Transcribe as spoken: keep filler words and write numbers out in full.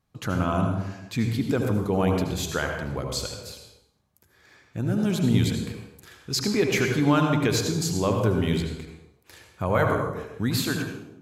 turn on to keep them from going to distracting websites. And then there's music. This can be a tricky one because students love their music. However, research